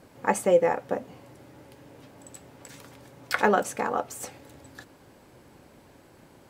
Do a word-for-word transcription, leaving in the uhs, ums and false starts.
I say that, but I love scallops.